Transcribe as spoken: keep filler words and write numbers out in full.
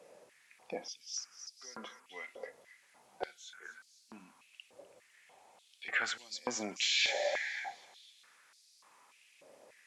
Yes. Good work. That's it. Mm. Because one isn't